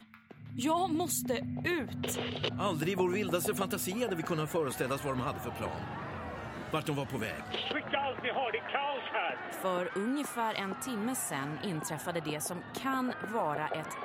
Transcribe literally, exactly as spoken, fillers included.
Jag måste ut. Aldrig i vår vildaste fantasi hade vi kunnat föreställa oss vad de hade för plan. Vart de var på väg. Skicka allt ni har, det är kaos här. För ungefär en timme sedan inträffade det som kan vara ett